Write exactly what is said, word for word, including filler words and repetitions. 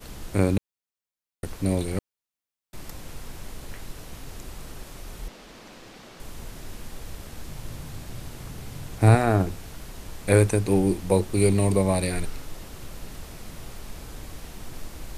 Ee, ne oluyor? Ha, evet evet, o Balıklı Göl'ün orada var yani.